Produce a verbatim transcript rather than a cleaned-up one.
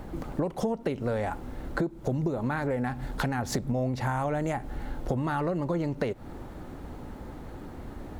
รถโคตรติดเลยอ่ะคือผมเบื่อมากเลยนะขนาดสิบโมงเช้าแล้วเนี่ยผมมารถมันก็ยังติด